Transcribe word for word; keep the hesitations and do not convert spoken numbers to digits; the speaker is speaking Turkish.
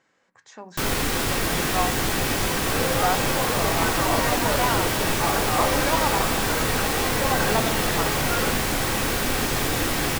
Çalışıyor.